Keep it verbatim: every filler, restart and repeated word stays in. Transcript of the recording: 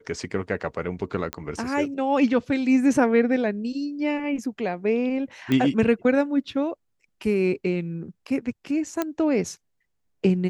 que sí creo que acaparé un poco la Ay, conversación. no, y yo feliz de saber de la niña y su clavel. Y, Ah, y- Me recuerda mucho que en, ¿qué, de qué santo es? En